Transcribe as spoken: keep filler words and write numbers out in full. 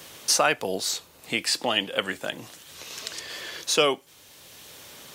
disciples, he explained everything. So